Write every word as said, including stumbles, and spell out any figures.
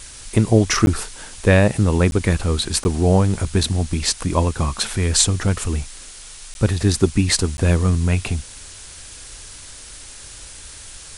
In all truth, there in the labor ghettos is the roaring, abysmal beast the oligarchs fear so dreadfully, but it is the beast of their own making.